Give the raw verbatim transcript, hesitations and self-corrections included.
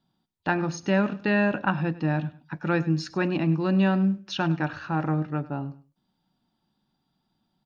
Dangos dewrder a hyder ac roedd yn sgwennu englynion tra'n garcharor ryfel.